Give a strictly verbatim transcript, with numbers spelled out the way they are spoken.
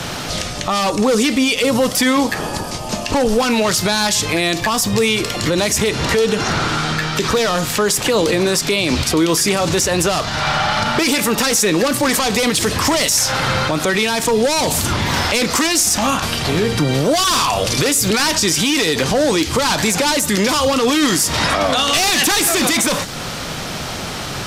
Uh, will he be able to pull one more smash, and possibly the next hit could declare our first kill in this game. So we will see how this ends up. Big hit from Tyson. one forty-five damage for Chris. one thirty-nine for Wolf. And Chris. Fuck, dude. Wow. This match is heated. Holy crap. These guys do not want to lose. Oh. And Tyson takes the